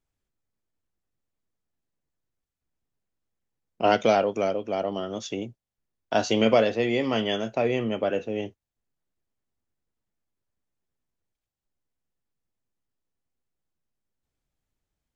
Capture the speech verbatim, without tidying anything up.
Ah, claro, claro, claro, mano, sí. Así me parece bien, mañana está bien, me parece bien.